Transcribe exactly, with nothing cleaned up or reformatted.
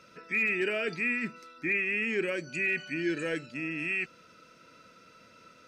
Пироги, пироги, пироги.